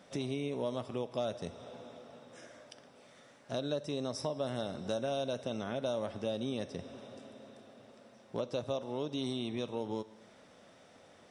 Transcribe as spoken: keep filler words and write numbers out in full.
ومخلوقاته التي نصبها دلالة على وحدانيته وتفرده بالربوبية